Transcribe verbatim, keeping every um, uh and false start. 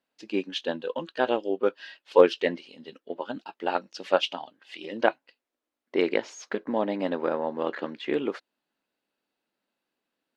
Gegenstände und Garderobe vollständig in den oberen Ablagen zu verstauen. Vielen Dank. Dear guests, good morning and a very warm welcome to your Lufthansa